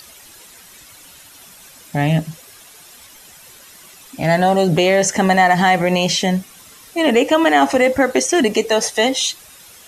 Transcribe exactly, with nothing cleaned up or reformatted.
Right? And I know those bears coming out of hibernation, you know, they coming out for their purpose too, to get those fish.